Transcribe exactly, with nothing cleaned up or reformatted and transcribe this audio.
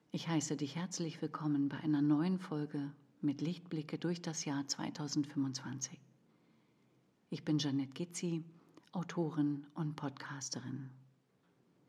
Ich heiße dich herzlich willkommen bei einer neuen Folge mit Lichtblicke durch das Jahr zweitausendfünfundzwanzig. Ich bin Jeanette Gizzi, Autorin und Podcasterin.